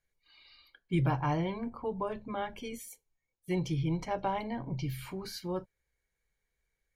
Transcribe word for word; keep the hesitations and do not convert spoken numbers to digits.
Wie bei allen Koboldmakis sind die Hinterbeine und die Fußwurzeln